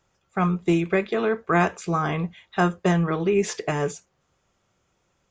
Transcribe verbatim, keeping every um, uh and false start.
from the regular Bratz line have been released as